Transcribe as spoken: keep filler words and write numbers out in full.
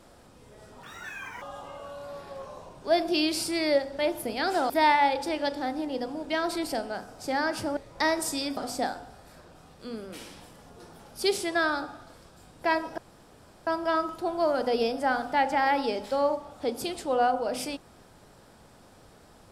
问题是被怎样的在这个团体里的目标是什么？想要成为安琪梦想。嗯，其实呢，刚刚刚通过我的演讲，大家也都很清楚了，我是